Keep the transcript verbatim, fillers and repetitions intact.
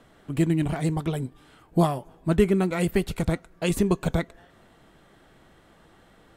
génn ñu ne ay mag lañ waaw ma dégg na nga ay fecckat ak ay simbakat ak